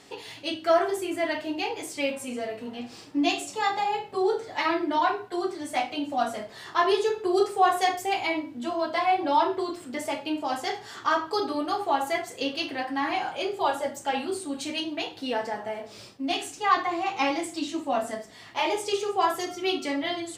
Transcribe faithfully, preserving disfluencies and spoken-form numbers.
एक curve scissor रखेंगे, straight scissor रखेंगे। नेक्स्ट क्या आता है, tooth and non tooth dissecting forceps. अब ये जो टूथ फॉरसेप्स है एंड जो होता है नॉन टूथ डिसेक्टिंग फॉरसेप्स, आपको दोनों फॉरसेप्स एक एक रखना है और इन फॉरसेप्स का यूज सूचरिंग में किया जाता है। नेक्स्ट क्या आता है, Alice tissue forceps. Alice tissue forceps भी एक जनरल